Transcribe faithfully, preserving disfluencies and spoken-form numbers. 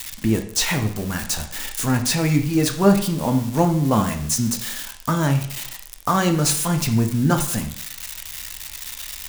be a terrible matter, for I tell you he is working on wrong lines, and I, I must fight him with nothing.